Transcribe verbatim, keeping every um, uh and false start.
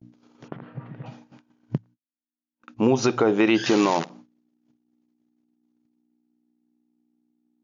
Музыка веретено.